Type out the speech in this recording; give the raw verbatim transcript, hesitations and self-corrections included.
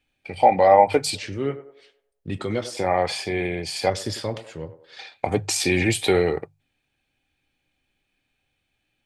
Je comprends. Bah, en fait, si tu veux, l'e-commerce, c'est un- c'est c'est assez simple, tu vois. En fait, c'est juste, euh,